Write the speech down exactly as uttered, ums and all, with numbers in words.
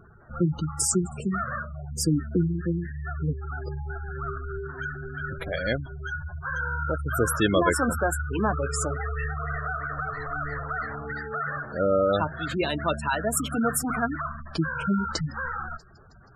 und die Zyklen zum inneren Licht. Okay. Lass uns das Thema wechseln. Lass uns das Thema wechseln. Äh. Habt ihr hier ein Portal, das ich benutzen kann? Die Kälte.